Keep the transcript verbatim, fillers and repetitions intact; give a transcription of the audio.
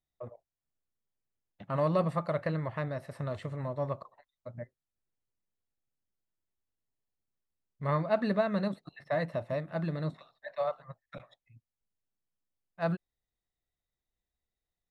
انا والله بفكر اكلم محامي اساسا اشوف الموضوع ده قانوني ولا إيه. ما هو قبل بقى ما نوصل لساعتها، فاهم؟ قبل ما نوصل لساعتها وقبل ما قبل